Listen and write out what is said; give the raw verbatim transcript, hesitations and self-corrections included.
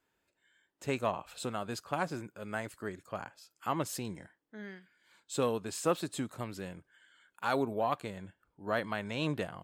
take off. So now this class is a ninth grade class. I'm a senior. Mm. So the substitute comes in. I would walk in, write my name down,